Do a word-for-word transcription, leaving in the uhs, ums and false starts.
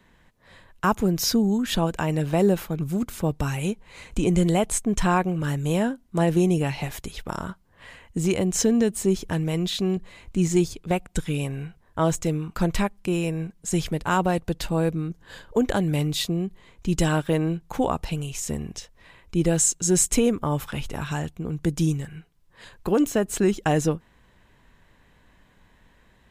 Ab und zu schaut eine Welle von Wut vorbei, die in den letzten Tagen mal mehr, mal weniger heftig war. Sie entzündet sich an Menschen, die sich wegdrehen, aus dem Kontakt gehen, sich mit Arbeit betäuben und an Menschen, die darin co-abhängig sind, die das System aufrechterhalten und bedienen. Grundsätzlich also